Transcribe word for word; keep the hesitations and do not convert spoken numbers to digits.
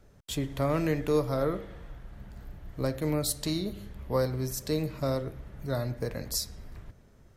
She turned into her Lycomyste while visiting her grandparents.